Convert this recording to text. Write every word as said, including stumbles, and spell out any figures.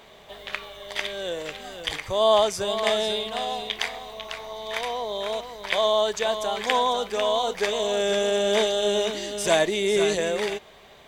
کاظم حاجتمو داده ذریح